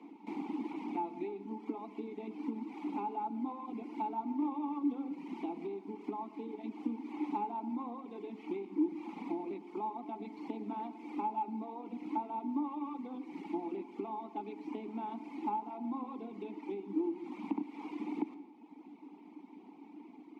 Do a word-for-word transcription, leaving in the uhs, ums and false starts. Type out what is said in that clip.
Savez-vous planter des sous à la mode, à la mode? Savez-vous planter des sous à la mode de chez nous? On les plante avec ses mains à la mode, à la mode. On les plante avec ses mains à la mode de chez nous.